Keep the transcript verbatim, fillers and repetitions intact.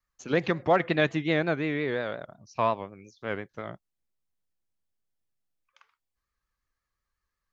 لينكن بارك انها تيجي هنا دي صعبة بالنسبة لي.